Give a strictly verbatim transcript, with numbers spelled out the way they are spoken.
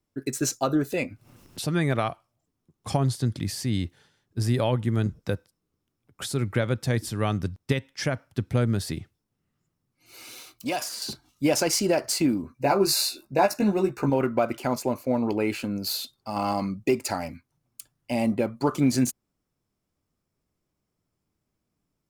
it's this other thing. Something that I constantly see is the argument that sort of gravitates around the debt trap diplomacy. Yes. Yes, I see that too. That was, that's been really promoted by the Council on Foreign Relations um, big time. And uh, Brookings